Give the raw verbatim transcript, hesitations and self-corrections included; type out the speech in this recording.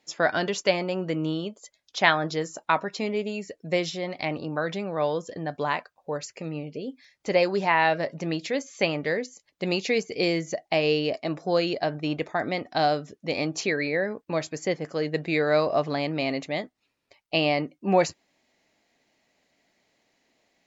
for understanding the needs, challenges, opportunities, vision, and emerging roles in the Black horse community. Today we have Demetrius Sanders. Demetrius is an employee of the Department of the Interior, more specifically the Bureau of Land Management, and more